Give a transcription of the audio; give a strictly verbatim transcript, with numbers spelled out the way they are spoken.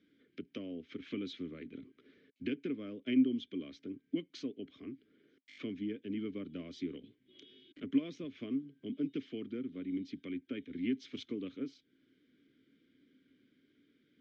betaal vir vullisverwydering. Dit terwyl eiendomsbelasting ook sal opgaan vanweë 'n nuwe waardasierol. In plaas daarvan om in te vorder wat die munisipaliteit reeds verskuldig is,